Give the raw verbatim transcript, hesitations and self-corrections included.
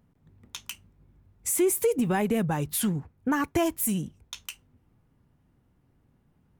sixty divided by two na thirty.